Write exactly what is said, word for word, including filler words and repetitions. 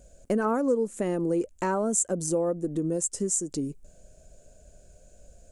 In our little family, Alice absorbed the domesticity